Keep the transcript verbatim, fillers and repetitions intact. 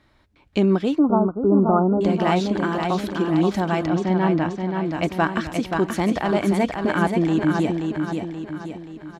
Im Regenwald stehen Bäume der gleichen Art oft kilometerweit auseinander. Etwa achtzig Prozent aller Insektenarten leben hier.